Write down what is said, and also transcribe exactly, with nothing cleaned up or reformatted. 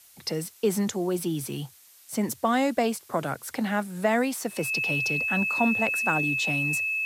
factors isn't always easy, since bio-based products can have very sophisticated and complex value chains